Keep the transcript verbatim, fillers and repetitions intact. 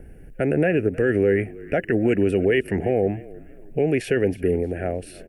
On the night of the burglary, Doctor Wood was away from home, only servants being in the house.